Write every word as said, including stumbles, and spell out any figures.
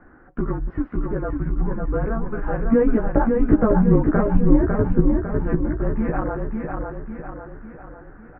turut susu dalam segala barang berharga yang tak diketahui lokasinya tersebut sebagai alas